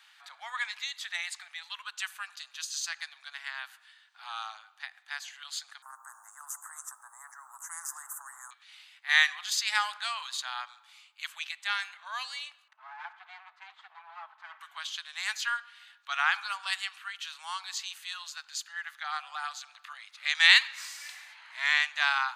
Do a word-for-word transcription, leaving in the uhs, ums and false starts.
So what we're going to do today is going to be a little bit different. In just a second, I'm going to have uh, pa- Pastor Wilson come up and he'll preach, and then Andrew will translate for you. And we'll just see how it goes. Um, if we get done early, uh, after the invitation, then we'll have a time for question and answer. But I'm going to let him preach as long as he feels that the Spirit of God allows him to preach. Amen? And uh,